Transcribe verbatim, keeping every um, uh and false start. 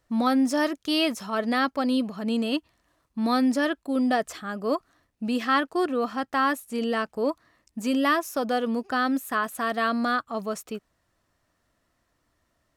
मन्झर के झरना पनि भनिने मन्झर कुण्ड छाँगो बिहारको रोहतास जिल्लाको जिल्ला सदरमुकाम सासाराममा अवस्थित